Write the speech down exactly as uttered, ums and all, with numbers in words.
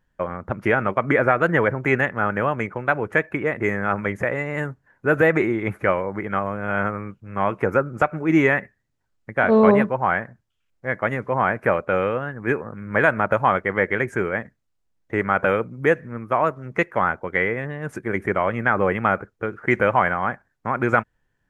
Ờ, thậm chí là nó còn bịa ra rất nhiều cái thông tin ấy, mà nếu mà mình không double check kỹ ấy thì ờ, mình sẽ rất dễ bị kiểu bị nó ờ, nó kiểu rất dắp mũi đi ấy. Với cả có nhiều Ừ. câu hỏi ấy. Với cả có nhiều câu hỏi ấy, kiểu tớ ví dụ mấy lần mà tớ hỏi cái về cái lịch sử ấy thì mà tớ biết rõ kết quả của cái sự cái lịch sử đó như nào rồi, nhưng mà tớ, khi tớ hỏi nó ấy nó đưa ra